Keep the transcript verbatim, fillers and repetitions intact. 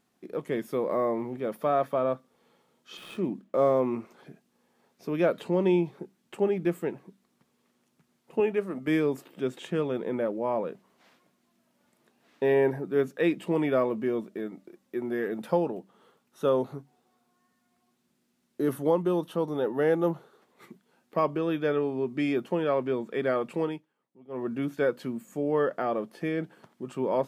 Okay, so um, we got five, five. Shoot. Um, so we got twenty, twenty different, twenty different bills just chilling in that wallet, and there's eight twenty dollar bills in in there in total. So if one bill is chosen at random, probability that it will be a twenty dollar bill is eight out of twenty. We're going to reduce that to four out of ten, which will also